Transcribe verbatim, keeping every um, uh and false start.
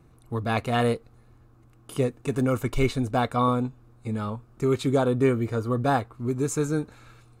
we're back at it. Get get the notifications back on. You know, do what you got to do because we're back. This isn't